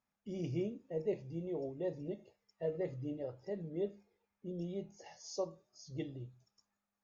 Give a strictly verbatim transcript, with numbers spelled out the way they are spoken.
Ihi ad ak-d-iniɣ ula d nekk ad ak-d-iniɣ tanemmirt imi i yi-d-tḥesseḍ zgelli.